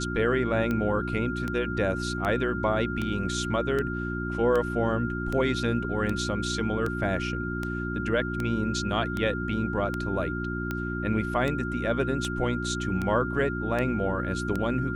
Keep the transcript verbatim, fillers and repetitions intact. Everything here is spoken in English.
Barry Langmore came to their deaths either by being smothered, chloroformed, poisoned, or in some similar fashion, the direct means not yet being brought to light. And we find that the evidence points to Margaret Langmore as the one who